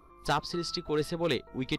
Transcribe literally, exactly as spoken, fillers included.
চাপ সৃষ্টি করেছে বলে উইকেট